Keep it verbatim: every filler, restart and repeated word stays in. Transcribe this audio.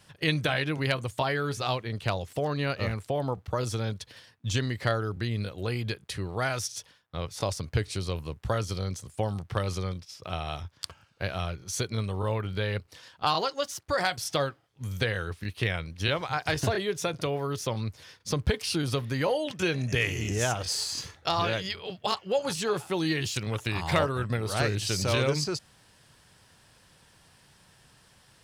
indicted. We have the fires out in California oh. and former President Jimmy Carter being laid to rest. I uh, saw some pictures of the presidents, the former presidents, uh, uh, sitting in the row today. Uh, let, let's perhaps start there if you can, Jim. I, I saw you had sent over some some pictures of the olden days. Yes. Uh, yeah. you, what was your affiliation with the oh, Carter administration, right. so Jim? This is